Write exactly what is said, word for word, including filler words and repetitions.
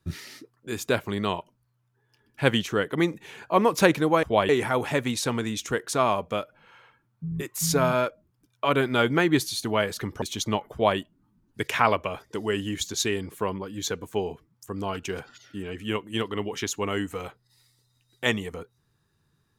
It's definitely not. Heavy trick. I mean, I'm not taking away how heavy some of these tricks are, but it's, uh, I don't know, maybe it's just the way it's compressed. It's just not quite the caliber that we're used to seeing from, like you said before, from Nyjah. You know, you're not, you're not going to watch this one over any of it.